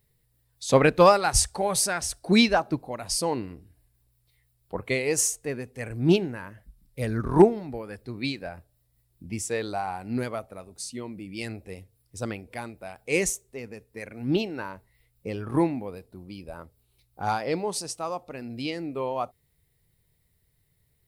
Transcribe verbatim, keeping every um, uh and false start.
Sobre todas las cosas, cuida tu corazón, porque este determina el rumbo de tu vida, dice la Nueva Traducción Viviente. Esa me encanta. Este determina el rumbo de tu vida. Uh, hemos estado aprendiendo a